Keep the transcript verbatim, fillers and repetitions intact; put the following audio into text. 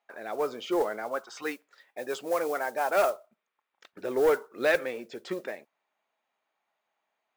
and I wasn't sure, and I went to sleep. And this morning when I got up, the Lord led me to two things.